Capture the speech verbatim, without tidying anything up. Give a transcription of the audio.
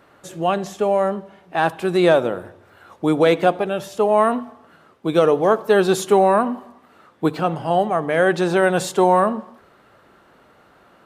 One storm after the other. We wake up in a storm. We go to work, there's a storm. We come home, our marriages are in a storm.